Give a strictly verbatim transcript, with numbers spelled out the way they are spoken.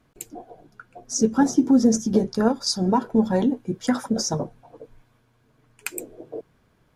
Ses principaux instigateurs sont Marc Morel et Pierre Fonsin.